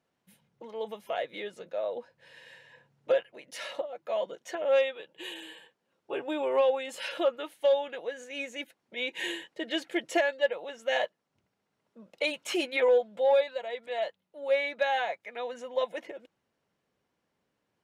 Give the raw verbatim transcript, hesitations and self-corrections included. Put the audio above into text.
a little over five years ago. But we talk all the time, and when we were always on the phone, it was easy for me to just pretend that it was that eighteen-year-old boy that I met way back, and I was in love with him.